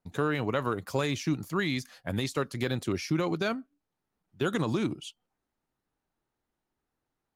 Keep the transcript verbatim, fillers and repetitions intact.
and Curry and whatever, and Clay shooting threes, and they start to get into a shootout with them, they're going to lose.